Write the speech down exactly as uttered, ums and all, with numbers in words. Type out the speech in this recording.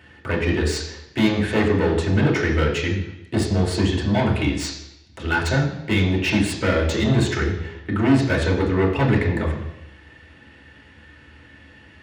Prejudice, being favourable to military virtue, is more suited to monarchies. The latter, being the chief spur to industry, agrees better with a republican government.